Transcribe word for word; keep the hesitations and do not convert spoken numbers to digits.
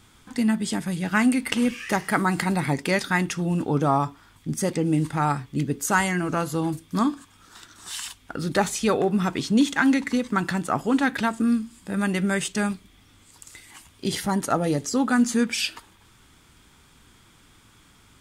Den habe ich einfach hier reingeklebt. Da kann, man kann da halt Geld reintun oder ein Zettel mit ein paar liebe Zeilen oder so, ne? Also das hier oben habe ich nicht angeklebt. Man kann es auch runterklappen, wenn man den möchte. Ich fand es aber jetzt so ganz hübsch.